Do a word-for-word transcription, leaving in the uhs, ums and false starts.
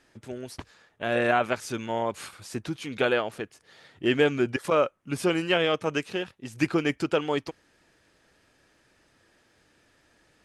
réponse, euh, inversement, pff, c'est toute une galère en fait. Et même euh, des fois, le surligneur est en train d'écrire, il se déconnecte totalement et tombe.